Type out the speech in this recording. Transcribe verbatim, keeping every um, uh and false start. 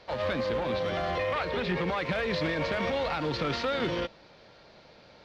Offensive, honestly. Right, especially for Mike Hayes, Liam Temple, and also Sue.